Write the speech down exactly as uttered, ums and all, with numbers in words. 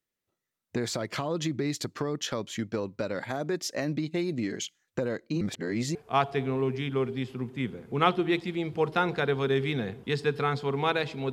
Their psychology-based approach helps you build better habits and behaviors that are easy. A tehnologiilor disruptive. Un alt obiectiv important care vă revine este transformarea și